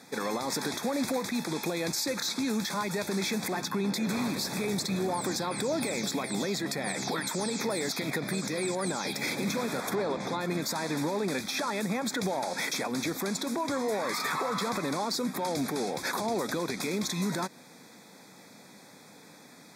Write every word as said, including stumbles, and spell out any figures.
It allows up to twenty-four people to play on six huge high-definition flat-screen T Vs. Games to You offers outdoor games like laser tag, where twenty players can compete day or night. Enjoy the thrill of climbing inside and rolling in a giant hamster ball. Challenge your friends to Booger Wars, or jump in an awesome foam pool. Call or go to games to you dot com.